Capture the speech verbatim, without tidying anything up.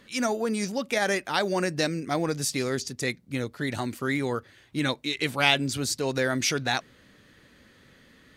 you know, when you look at it, I wanted them, I wanted the Steelers to take, you know, Creed Humphrey, or, you know, if Radunz was still there, I'm sure that